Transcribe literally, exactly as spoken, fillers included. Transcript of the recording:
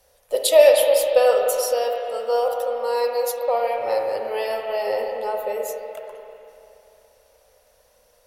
The church was built to serve the local miners, quarrymen and railway navvies.